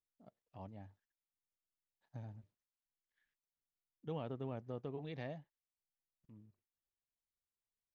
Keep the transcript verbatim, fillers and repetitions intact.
Ổn nha. Đúng rồi, tôi đúng rồi, tôi, tôi cũng nghĩ thế. Ừ.